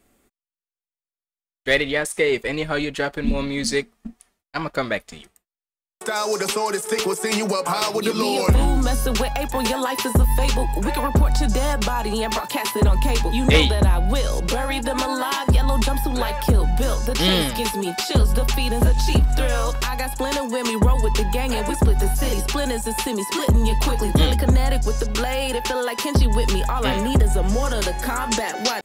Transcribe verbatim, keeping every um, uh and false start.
Dreaded Yasuke, if anyhow you're dropping more music, I'ma come back to you. Style with a sword is thick, we'll send you up high with the Lord. Messing with April, your life is a fable. We can report your dead body and broadcast it on cable. You know hey. that I will bury them alive. Yellow jumpsuit like Kill Bill. The chase mm. gives me chills. Defeat is a cheap thrill. I got Splinter with me, roll with the gang, and we split the city. Splinters is semi splitting you quickly. Mm. Telekinetic with the blade. It feel like Kenshi with me. All mm. I need is a mortar to combat. What?